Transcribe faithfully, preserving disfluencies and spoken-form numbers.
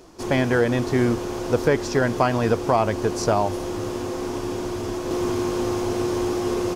expander and into the fixture and finally the product itself.